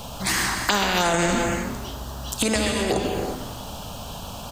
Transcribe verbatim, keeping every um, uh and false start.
Um, you know,